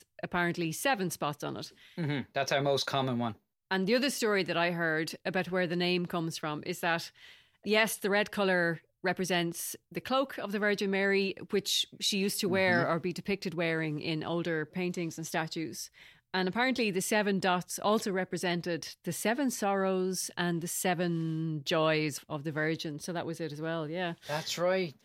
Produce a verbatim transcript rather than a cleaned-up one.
apparently seven spots on it. Mm-hmm. That's our most common one. And the other story that I heard about where the name comes from is that, yes, the red colour represents the cloak of the Virgin Mary, which she used to wear mm-hmm. or be depicted wearing in older paintings and statues. And apparently the seven dots also represented the seven sorrows and the seven joys of the Virgin. So that was it as well, yeah. That's right.